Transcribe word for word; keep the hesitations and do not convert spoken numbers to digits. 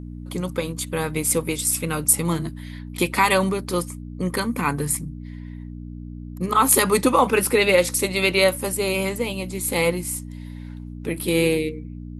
aqui no Paint pra ver se eu vejo esse final de semana. Porque, caramba, eu tô encantada, assim. Nossa, é muito bom pra escrever. Acho que você deveria fazer resenha de séries. Porque